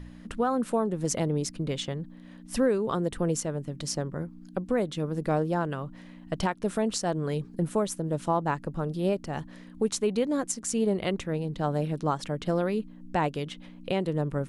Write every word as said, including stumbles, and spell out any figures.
Well informed of his enemy's condition, threw, on the twenty-seventh of December, a bridge over the Garigliano, attacked the French suddenly, and forced them to fall back upon Gaeta, which they did not succeed in entering until they had lost artillery, baggage, and a number of